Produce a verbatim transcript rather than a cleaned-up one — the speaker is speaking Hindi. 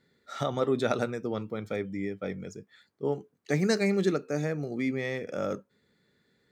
अमर उजाला ने तो वन पॉइंट फ़ाइव दी है फ़ाइव में से। तो कहीं न कहीं मुझे लगता है मूवी में अ